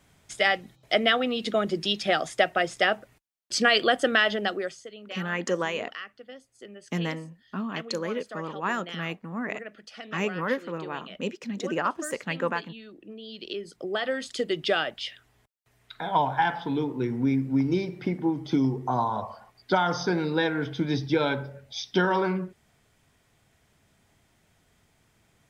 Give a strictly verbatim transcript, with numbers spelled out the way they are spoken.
Said, and now we need to go into detail step by step. Tonight, let's imagine that we are sitting down. Can I delay it? Activists in this case, and then, oh, I've delayed it for a little while. Can I ignore it? I ignored it for a little while. Maybe can I do the opposite? Can I go back and... What you need is letters to the judge. Oh, absolutely. We we need people to uh, start sending letters to this judge, Sterling.